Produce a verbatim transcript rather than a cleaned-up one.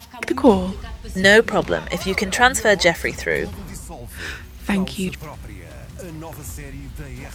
Cool. No problem. If you can transfer Jeffrey through. Thank you.